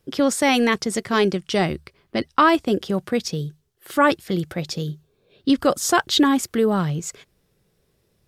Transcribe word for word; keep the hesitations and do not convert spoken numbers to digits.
you're saying that as a kind of joke, but I think you're pretty, frightfully pretty. You've got such nice blue eyes.